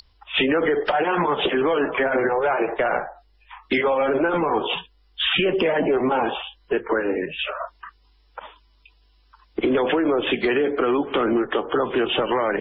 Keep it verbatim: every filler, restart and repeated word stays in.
sino que paramos el golpe a Grogarca y gobernamos siete años más después de eso. Y no fuimos, si querés, producto de nuestros propios errores.